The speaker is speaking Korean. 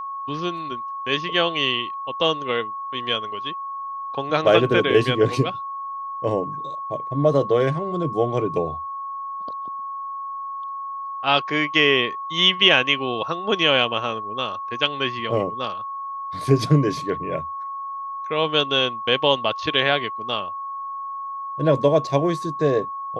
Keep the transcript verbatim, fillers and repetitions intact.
무슨 내시경이 어떤 걸 의미하는 거지? 건강 말 그대로 상태를 의미하는 내시경이. 건가? 어, 바- 밤마다 너의 항문에 무언가를 넣어. 아, 그게 입이 아니고 항문이어야만 하는구나. 대장 어, 내시경이구나. 대장 내시경이야. 그러면은 매번 마취를 해야겠구나. 그냥 너가 자고 있을 때